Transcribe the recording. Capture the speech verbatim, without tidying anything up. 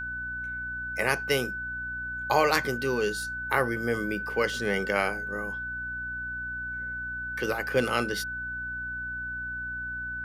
And I think all I can do is, I remember me questioning God, bro. Because I couldn't understand.